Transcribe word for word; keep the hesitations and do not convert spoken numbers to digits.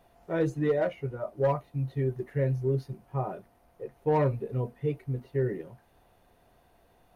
As the astronaut walked into the translucent pod, it formed an opaque material.